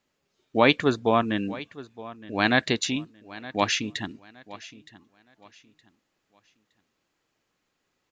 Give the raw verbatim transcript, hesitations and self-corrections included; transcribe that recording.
White was born in Wenatchee, Washington.